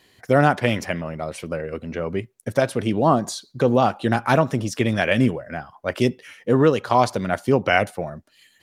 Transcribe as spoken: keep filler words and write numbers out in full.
They're not paying ten million dollars for Larry Ogunjobi. If that's what he wants, good luck. You're not. I don't think he's getting that anywhere now. Like it, it really cost him, and I feel bad for him.